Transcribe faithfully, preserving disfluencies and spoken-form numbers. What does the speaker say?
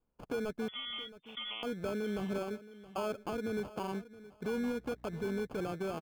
البین النہرین اور ارمنستان رومیوں سے قبضے میں چلا گیا۔